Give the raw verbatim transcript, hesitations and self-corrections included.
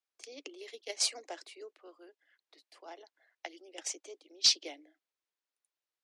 l'irrigation par tuyaux poreux de toile à l'université du Michigan.